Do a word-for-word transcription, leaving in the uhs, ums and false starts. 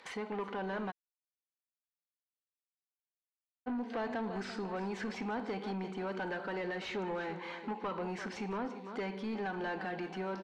Saya kuloktalama mupatang busu bangi susima teki mitio tanda kale la shunwe mupa bangi susima teki lamla gadi tio